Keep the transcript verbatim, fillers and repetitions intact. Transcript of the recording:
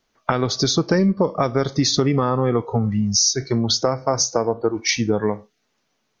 Allo stesso tempo avvertì Solimano e lo convinse che Mustafa stava per ucciderlo.